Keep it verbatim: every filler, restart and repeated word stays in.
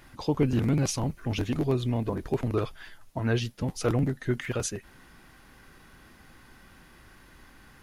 Un crocodile menaçant plongeait vigoureusement dans les profondeurs en agitant sa longue queue cuirassée.